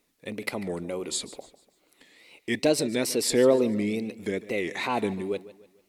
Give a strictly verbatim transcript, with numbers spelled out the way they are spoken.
and become more noticeable. It doesn't necessarily mean that they had a new